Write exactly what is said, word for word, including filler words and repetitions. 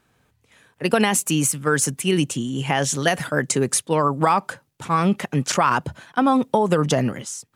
Rico Nasty's versatility has led her to explore rock, punk, and trap, among other genres.